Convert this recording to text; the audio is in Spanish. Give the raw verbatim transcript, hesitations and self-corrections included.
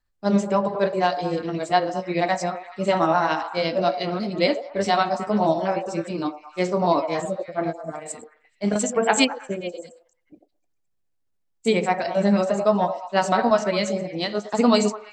cuando me sentía un poco perdida eh, en la universidad, entonces escribí una canción que se llamaba, eh, bueno, el nombre en inglés, pero se llama algo así como Un laberinto sin fin, ¿no? Que es como que haces lo que para desaparecer. Entonces, pues así, eh, sí, exacto. Entonces me gusta así como plasmar como experiencias y sentimientos, así como dices,